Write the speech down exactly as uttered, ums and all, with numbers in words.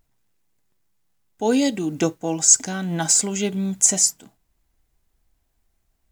Pojedu do Polska na služební cestu.